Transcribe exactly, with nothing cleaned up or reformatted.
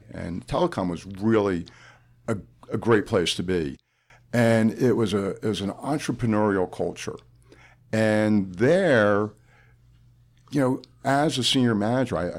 And telecom was really a, a great place to be. And it was a it was an entrepreneurial culture. And there, you know, as a senior manager, I,